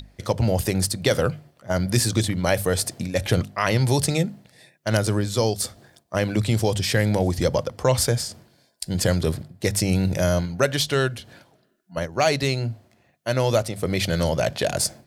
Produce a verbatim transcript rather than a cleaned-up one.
a couple more things together. Um, this is going to be my first election I am voting in. And as a result, I'm looking forward to sharing more with you about the process in terms of getting um, registered, my riding, and all that information and all that jazz.